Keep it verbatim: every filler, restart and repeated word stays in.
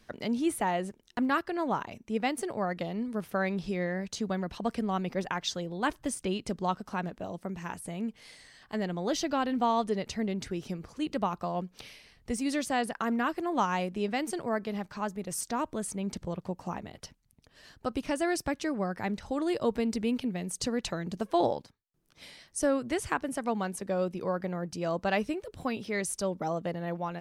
And he says, I'm not going to lie. The events in Oregon, referring here to when Republican lawmakers actually left the state to block a climate bill from passing, and then a militia got involved and it turned into a complete debacle. This user says, I'm not going to lie. The events in Oregon have caused me to stop listening to political climate. But because I respect your work, I'm totally open to being convinced to return to the fold. So this happened several months ago, the Oregon ordeal, but I think the point here is still relevant and I want